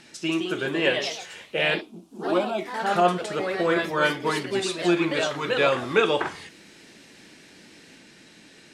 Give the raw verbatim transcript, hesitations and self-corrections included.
sixteenth of an inch. And when I come to the point where I'm going to be splitting this wood down the middle,